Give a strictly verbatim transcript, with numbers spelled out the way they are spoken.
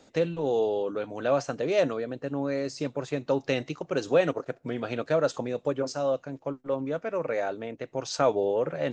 lo, lo emula bastante bien. Obviamente no es cien por ciento auténtico, pero es bueno, porque me imagino que habrás comido pollo asado acá en Colombia, pero realmente por sabor eh,